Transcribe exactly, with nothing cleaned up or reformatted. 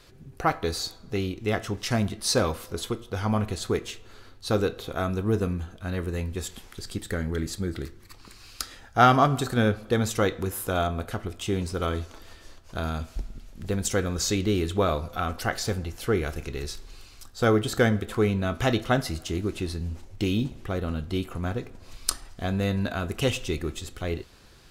practice the the actual change itself, the switch, the harmonica switch, so that um, the rhythm and everything just just keeps going really smoothly. Um, I'm just going to demonstrate with um, a couple of tunes that I uh, demonstrate on the C D as well. Uh, track seventy-three, I think it is. So we're just going between uh, Paddy Clancy's jig, which is in D, played on a D chromatic, and then uh, the Kesh jig, which is played